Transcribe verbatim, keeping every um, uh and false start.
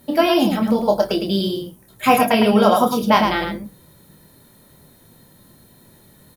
นี่ก็ยังเห็นทำตัวปกติดีใครจะไปรู้หรอว่าเขาคิดแบบนั้น